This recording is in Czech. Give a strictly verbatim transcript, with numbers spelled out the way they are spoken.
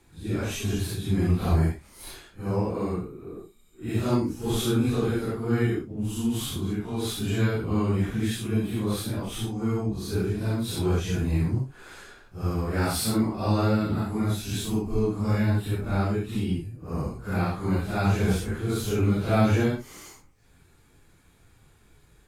až čtyřiceti minutami. Jo, je tam v posledních letech takový úzus, zvyklost, že někteří studenti vlastně absolvují s debitem celovečerním. Já jsem ale nakonec přistoupil k variantě právě té krátkometráže, respektive středometráže.